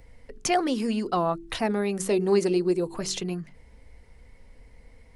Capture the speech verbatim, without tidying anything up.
Tell me who you are, clamouring so noisily with your questioning.